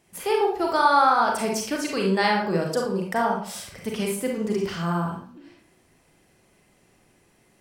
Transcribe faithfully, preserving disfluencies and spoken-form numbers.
새해 목표가 잘 지켜지고 있나요? 하고 여쭤보니까 그때 게스트분들이 다